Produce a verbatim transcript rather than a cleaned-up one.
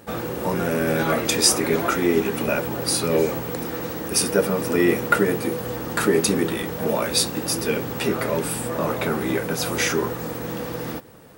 on an artistic and creative level. So this is definitely creative, creativity wise, it's the peak of our career, that's for sure.